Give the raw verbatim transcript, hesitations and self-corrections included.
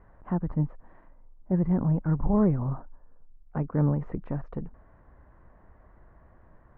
Inhabitants, evidently arboreal, I grimly suggested.